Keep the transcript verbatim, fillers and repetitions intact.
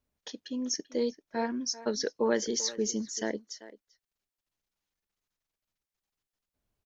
keeping the date palms of the oasis within sight.